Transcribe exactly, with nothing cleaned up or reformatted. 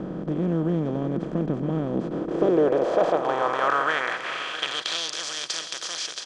The inner ring along its front of miles thundered incessantly on the outer ring.